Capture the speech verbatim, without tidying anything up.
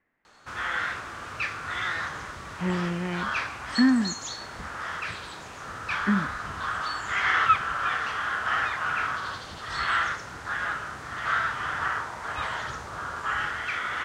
へえ。うん。うん。